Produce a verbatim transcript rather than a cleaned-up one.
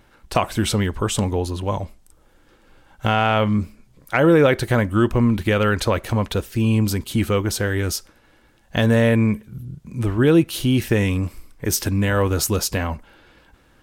talk through some of your personal goals as well. Um, I really like to kind of group them together until I come up to themes and key focus areas. And then the really key thing is to narrow this list down.